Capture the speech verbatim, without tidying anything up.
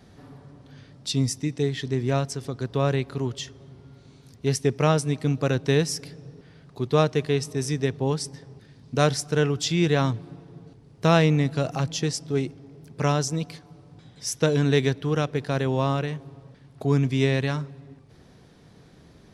Cinstite și de viață făcătoarei cruci, este praznic împărătesc, cu toate că este zi de post, dar strălucirea tainică acestui praznic stă în legătura pe care o are cu învierea,